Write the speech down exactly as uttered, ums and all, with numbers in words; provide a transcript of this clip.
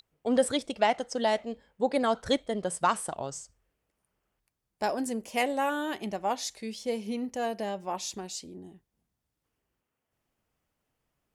Um das richtig weiterzuleiten, wo genau tritt denn das Wasser aus? Bei uns im Keller, in der Waschküche, hinter der Waschmaschine.